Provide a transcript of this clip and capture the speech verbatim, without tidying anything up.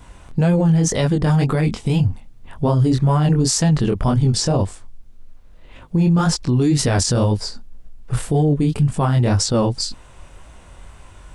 No one has ever done a great thing while his mind was centered upon himself. We must lose ourselves before we can find ourselves.